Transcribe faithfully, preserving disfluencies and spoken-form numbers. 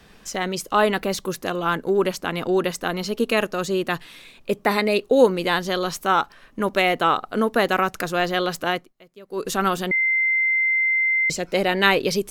Se, mistä aina keskustellaan uudestaan ja uudestaan, ja sekin kertoo siitä, että tähän ei ole mitään sellaista nopeata, nopeata ratkaisua ja sellaista, että, että joku sanoo sen, että tehdään näin, ja sitten